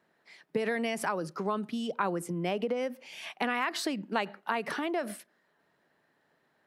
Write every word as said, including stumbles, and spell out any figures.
bitterness. I was grumpy. I was negative. And I actually, like, I kind of